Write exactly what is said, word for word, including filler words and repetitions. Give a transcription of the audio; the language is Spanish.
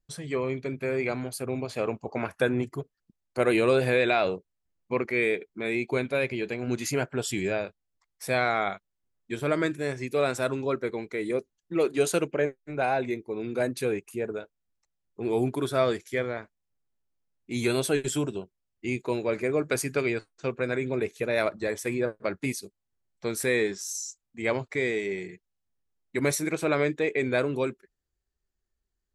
Entonces yo intenté, digamos, ser un boxeador un poco más técnico, pero yo lo dejé de lado porque me di cuenta de que yo tengo muchísima explosividad. O sea, yo solamente necesito lanzar un golpe con que yo, lo, yo sorprenda a alguien con un gancho de izquierda un- o un cruzado de izquierda y yo no soy zurdo. Y con cualquier golpecito que yo sorprenda a alguien con la izquierda ya, ya enseguida para el piso. Entonces, digamos que yo me centro solamente en dar un golpe.